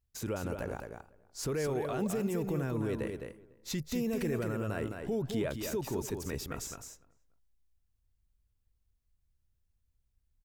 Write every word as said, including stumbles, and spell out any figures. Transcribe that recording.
するあなたが、それを安全に行う上で知っていなければならない法規や規則を説明します。